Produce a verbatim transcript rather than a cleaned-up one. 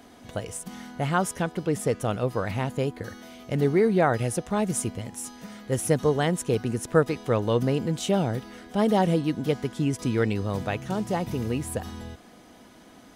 place. The house comfortably sits on over a half acre, and the rear yard has a privacy fence. The simple landscaping is perfect for a low-maintenance yard. Find out how you can get the keys to your new home by contacting Lisa.